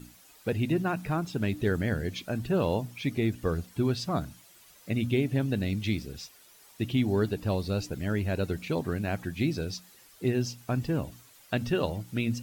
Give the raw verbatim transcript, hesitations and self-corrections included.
But he did not consummate their marriage until she gave birth to a son, and he gave him the name Jesus. The key word that tells us that Mary had other children after Jesus is until. Until means